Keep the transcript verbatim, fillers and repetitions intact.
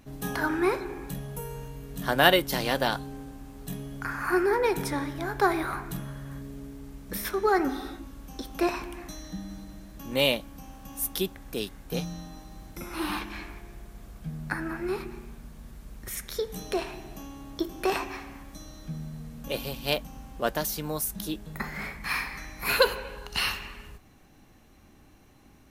ダメ？離れちゃやだ。離れちゃやだよ。そばにいて。ねえ、好きって言って。ねえ、あのね、好きって言って。えへへ、私も好き。